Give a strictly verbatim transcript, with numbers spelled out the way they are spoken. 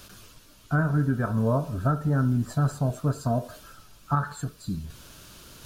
un rue de Vernois, vingt et un mille cinq cent soixante Arc-sur-Tille